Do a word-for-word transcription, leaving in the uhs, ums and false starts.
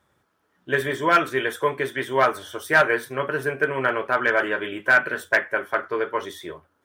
Les visuals i les conques visuals associades no presenten una notable variabilitat respecte al factor de posició.